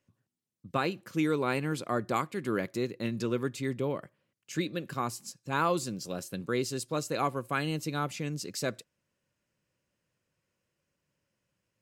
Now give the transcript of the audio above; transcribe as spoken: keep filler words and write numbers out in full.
Bite Clear liners are doctor-directed and delivered to your door. Treatment costs thousands less than braces, plus they offer financing options, except